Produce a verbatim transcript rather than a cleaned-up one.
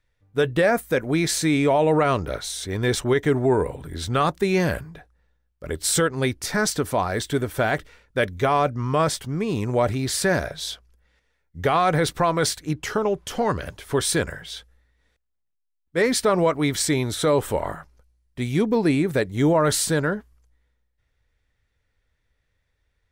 The death that we see all around us in this wicked world is not the end, but it certainly testifies to the fact that God must mean what He says. God has promised eternal torment for sinners. Based on what we've seen so far, do you believe that you are a sinner?